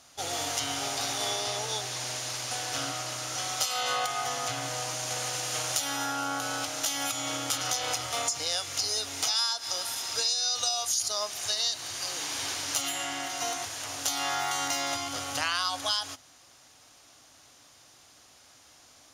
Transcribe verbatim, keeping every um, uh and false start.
Tempted by the thrill of something new, but now I